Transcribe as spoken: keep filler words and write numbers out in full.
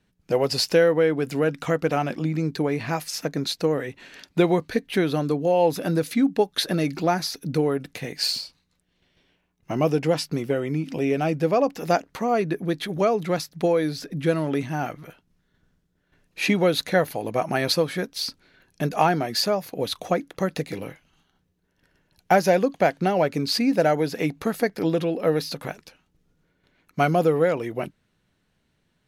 There was a stairway with red carpet on it leading to a half-second story. There were pictures on the walls and a few books in a glass-doored case. My mother dressed me very neatly, and I developed that pride which well-dressed boys generally have. She was careful about my associates, and I myself was quite particular. As I look back now, I can see that I was a perfect little aristocrat. My mother rarely went